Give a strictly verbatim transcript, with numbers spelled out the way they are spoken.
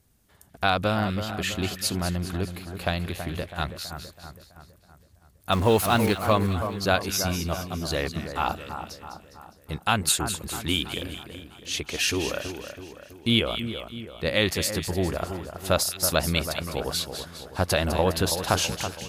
Aber mich beschlich zu meinem Glück kein Gefühl der Angst. Am Hof angekommen, sah ich sie noch am selben Abend. In Anzug und Fliege, schicke Schuhe. Ion, der älteste Bruder, fast zwei Meter groß, hatte ein rotes Taschentuch